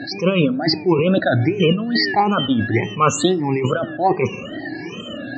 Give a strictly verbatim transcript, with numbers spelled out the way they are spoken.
estranha, mas polêmica dele não está na Bíblia, mas sim no livro apócrifo.